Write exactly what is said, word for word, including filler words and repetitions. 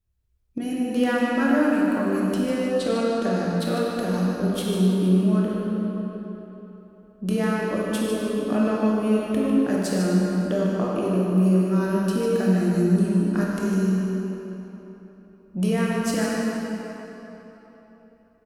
Min dyang ma rangi kome tye col tar col tar ocung i mwodo dyang ocung oloko wiye tung acam dok oilo wiye malo tye ka neno anyim atir dyang cam.